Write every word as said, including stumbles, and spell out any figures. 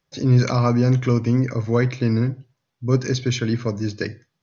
In his Arabian clothing of white linen, bought especially for this day.